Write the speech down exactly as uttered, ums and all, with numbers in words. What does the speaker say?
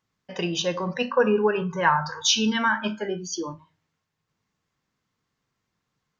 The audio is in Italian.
Attrice con piccoli ruoli in teatro, cinema e televisione.